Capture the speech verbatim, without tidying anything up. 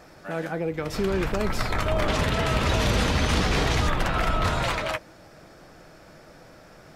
I, I gotta go. See you later. Thanks.